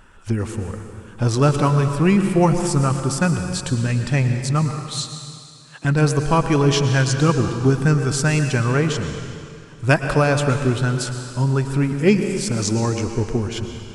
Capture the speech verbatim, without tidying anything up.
therefore, has left only three-fourths enough descendants to maintain its numbers. And as the population has doubled within the same generation, that class represents only three-eighths as large a proportion.